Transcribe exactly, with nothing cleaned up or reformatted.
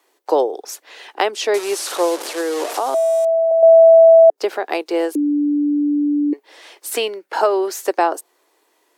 goals. I'm sure you scrolled through all different ideas, seen posts about